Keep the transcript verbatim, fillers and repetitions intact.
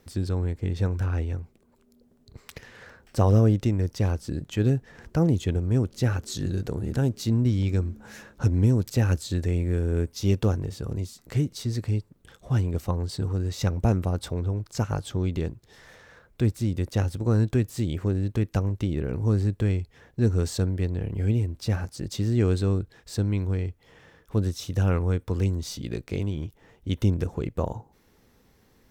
之中也可以像他一样找到一定的价值。觉得当你觉得没有价值的东西，当你经历一个很没有价值的一个阶段的时候，你可以其实可以换一个方式，或者想办法从中榨出一点对自己的价值，不管是对自己，或者是对当地的人，或者是对任何身边的人有一点价值。其实有的时候生命会或者其他人会不吝惜的给你一定的回报。